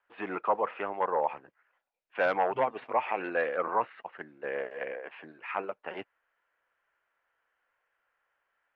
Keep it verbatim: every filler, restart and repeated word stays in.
اللي كبر فيها مرة واحدة. فموضوع بصراحة ال- الرصة في ال- في الحلة بتاعتها